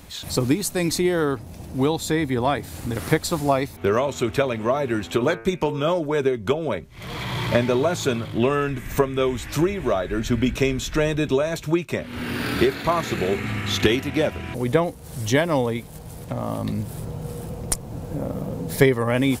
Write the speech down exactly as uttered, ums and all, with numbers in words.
So these things here will save your life. They're picks of life. They're also telling riders to let people know where they're going. And the lesson learned from those three riders who became stranded last weekend. If possible, stay together. We don't generally um, uh, favor any